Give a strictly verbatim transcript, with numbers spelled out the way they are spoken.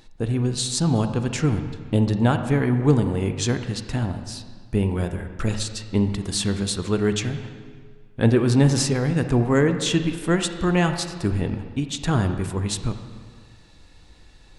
that he was somewhat of a truant, and did not very willingly exert his talents, being rather pressed into the service of literature, and it was necessary that the words should be first pronounced to him each time before he spoke.